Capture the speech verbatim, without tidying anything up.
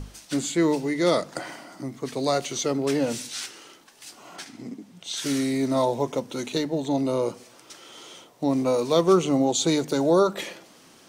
Let's see what we got. And put the latch assembly in. See, and I'll hook up the cables on the on the levers, and we'll see if they work.